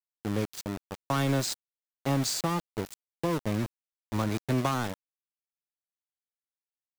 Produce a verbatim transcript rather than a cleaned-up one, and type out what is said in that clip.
to make some of the finest and softest clothing money can buy.